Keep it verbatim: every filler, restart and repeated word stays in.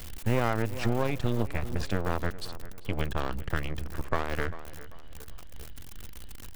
They are a joy to look at, Mister Roberts, he went on, turning to the proprietor.